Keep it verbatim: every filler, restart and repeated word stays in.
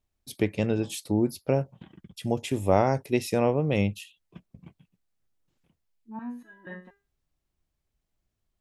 as pequenas atitudes para te motivar a crescer novamente. Nossa,